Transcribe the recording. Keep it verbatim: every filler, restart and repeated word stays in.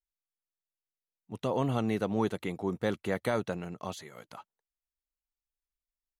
Mutta onhan niitä muitakin kuin pelkkiä käytännön asioita.